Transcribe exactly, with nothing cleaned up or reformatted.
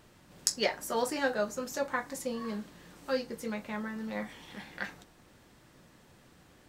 yeah, so we'll see how it goes. I'm still practicing, and oh, you can see my camera in the mirror.